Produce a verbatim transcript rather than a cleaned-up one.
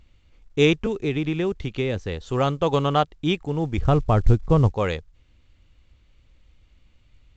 এইটো এৰি দিলেও ঠিকেই আছে, চূড়ান্ত গণনাত ই কোনো বিশাল পাৰ্থক্য নকৰে।